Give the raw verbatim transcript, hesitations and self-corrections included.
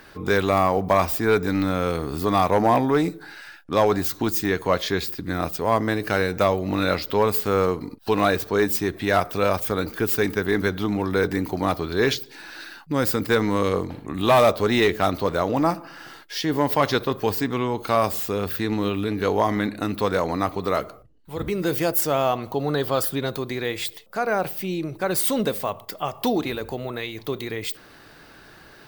de la o balastiră din zona Romanului, la o discuție cu acești minunați oameni care dau mână de ajutor să pună la dispoziție piatră astfel încât să intervenim pe drumurile din Comunatul Drești. Noi suntem la datorie ca întotdeauna și vom face tot posibilul ca să fim lângă oameni întotdeauna cu drag. Vorbind de viața Comunei Vaslui Todirești, care ar fi, care sunt de fapt aturile Comunei Todirești?